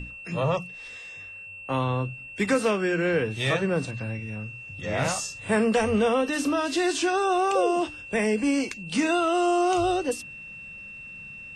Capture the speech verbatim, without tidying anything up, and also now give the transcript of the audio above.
Uh-huh. uh, because of you를 yeah. 사비면 잠깐 할게요. Yes. And I know this much is true, baby. You.